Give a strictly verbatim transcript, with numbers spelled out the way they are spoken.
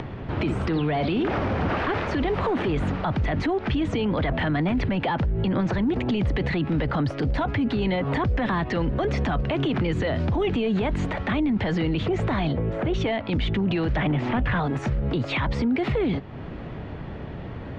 Bist du ready? Ab zu den Profis. Ob Tattoo, Piercing oder Permanent-Make-up. In unseren Mitgliedsbetrieben bekommst du Top-Hygiene, Top-Beratung und Top-Ergebnisse. Hol dir jetzt deinen persönlichen Style. Sicher im Studio deines Vertrauens. Ich hab's im Gefühl.